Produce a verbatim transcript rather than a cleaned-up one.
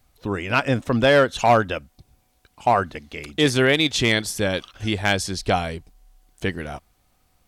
three. And, I, and from there, it's hard to hard to gauge. Is there any chance that he has this guy figured out?